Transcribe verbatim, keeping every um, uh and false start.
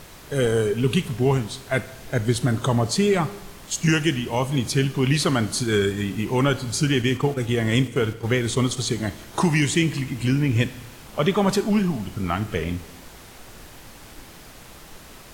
øh, logik for burhøns, at, at hvis man kommer til at styrke de offentlige tilbud, ligesom man øh, i, under de tidligere V K regeringer indførte private sundhedsforsikringer, kunne vi jo se en glidning hen. Og det kommer til at udhule på den lange bane.